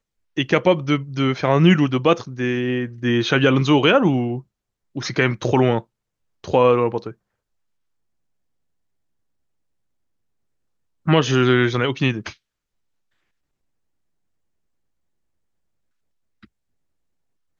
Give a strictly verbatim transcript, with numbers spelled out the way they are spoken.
est capable de, de faire un nul ou de battre des, des Xavi Alonso au Real ou, ou c'est quand même trop loin? Trop loin pour toi? Moi, je, j'en ai aucune idée.